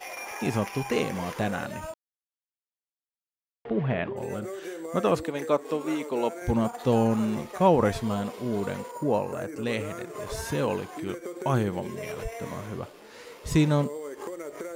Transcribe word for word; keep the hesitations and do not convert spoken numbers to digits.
niin sanottua teemaa tänään. Niin puheen ollen. Mä taas kävin kattoo viikonloppuna ton Kaurismäen uuden Kuolleet lehdet, ja se oli kyllä aivan mielettömän hyvä. Siinä on